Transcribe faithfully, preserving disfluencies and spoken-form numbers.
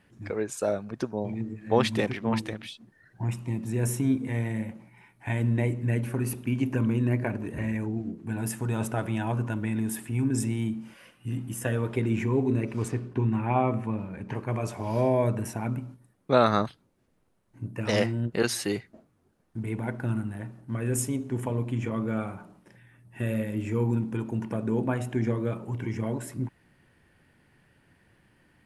Conversar, muito bom. É Bons muito tempos, bons bom. tempos. Bons tempos. E assim, é, é, Ne- Need for Speed também, né, cara? É, o Velozes e Furiosos estava em alta também ali, os filmes, e, e, e saiu aquele jogo, né, que você tunava, eh, trocava as rodas, sabe? Aham, é, Então, eu sei. bem bacana, né? Mas assim, tu falou que joga é, jogo pelo computador, mas tu joga outros jogos.